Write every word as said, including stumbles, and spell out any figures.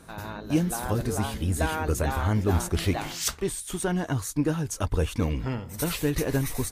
Jens freute sich riesig über sein Verhandlungsgeschick, bis zu seiner ersten Gehaltsabrechnung. Da stellte er dann frustriert